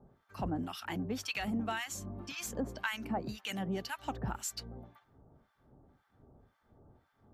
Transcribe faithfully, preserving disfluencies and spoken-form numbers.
Kommen noch ein wichtiger Hinweis: Dies ist ein K I-generierter Podcast.